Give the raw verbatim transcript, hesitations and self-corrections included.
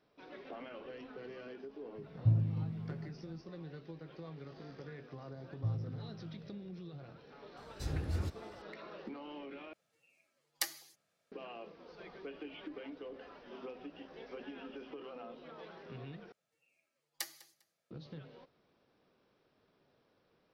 Máme nový tady a jde to. Tak jestli dostaneme teplo, tak to vám gratuluju, tady je kláda jako blázen. Ale co ti k tomu můžu zahrát? No, rád. Bá, Petečku Bangkok dva tisíce sto dvanáct. Mhm. Jasně.